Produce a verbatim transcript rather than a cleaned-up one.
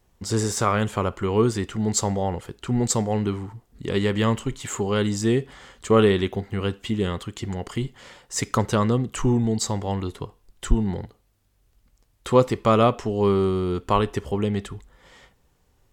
Ça sert à rien de faire la pleureuse et tout le monde s'en branle en fait. Tout le monde s'en branle de vous. Il y, y a bien un truc qu'il faut réaliser, tu vois, les, les contenus Red Pill et un truc qui m'ont appris, c'est que quand t'es un homme, tout le monde s'en branle de toi. Tout le monde. Toi, t'es pas là pour euh, parler de tes problèmes et tout.